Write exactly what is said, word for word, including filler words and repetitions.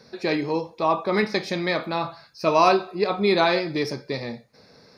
चाहिए हो तो आप कमेंट सेक्शन में अपना सवाल या अपनी राय दे सकते हैं।